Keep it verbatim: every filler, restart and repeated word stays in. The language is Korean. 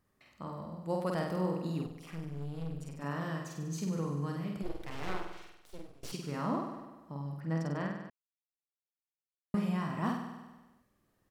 어, 무엇보다도 이 욕향님 제가 진심으로 응원할 테니까요. 힘내시고요. 어, 그나저나 해야 알아?